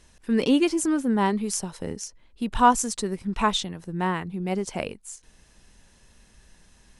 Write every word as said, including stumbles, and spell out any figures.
From the egotism of the man who suffers, he passes to the compassion of the man who meditates.